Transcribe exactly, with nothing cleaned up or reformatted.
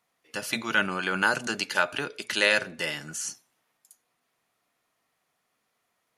Figurano Leonardo DiCaprio e Claire Danes.